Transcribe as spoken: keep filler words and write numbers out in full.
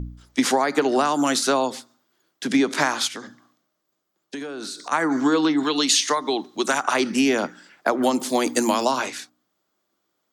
before I could allow myself to be a pastor. Because I really, really struggled with that idea at one point in my life.